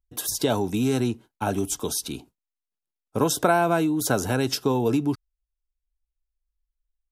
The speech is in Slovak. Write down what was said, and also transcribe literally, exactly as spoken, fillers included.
vzťahu viery a ľudskosti. Rozprávajú sa s herečkou Libuškou